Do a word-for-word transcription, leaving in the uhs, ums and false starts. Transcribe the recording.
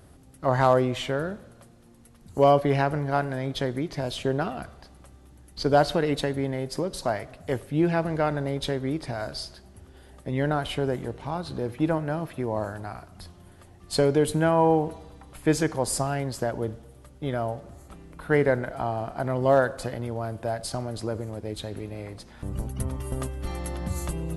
Or how are you sure? Well, if you haven't gotten an H I V test, you're not. So that's what H I V and AIDS looks like. If you haven't gotten an H I V test and you're not sure that you're positive, you don't know if you are or not. So there's no physical signs that would, you know, create an, uh, an alert to anyone that someone's living with H I V and AIDS.